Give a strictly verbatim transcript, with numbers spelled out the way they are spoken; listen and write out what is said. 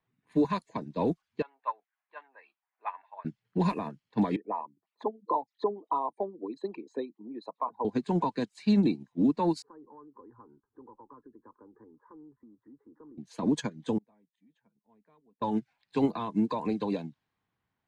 庫克群島、印度、印尼、南韓、烏克蘭同埋越南。中國中亞峰會星期四五月十八號喺中國嘅千年古都西安舉行。中國國家主席習近平親自主持今年首場重大主場外交活動。中亞五國領導人